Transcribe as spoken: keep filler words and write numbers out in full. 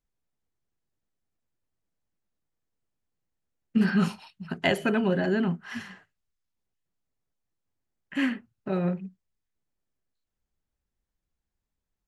Essa namorada não. Ó,